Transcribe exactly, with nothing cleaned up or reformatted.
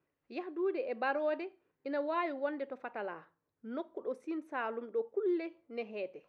yahdude e barode ina wawi wonde to fatala nokkuɗo Sine Saloum ɗo kulle nehete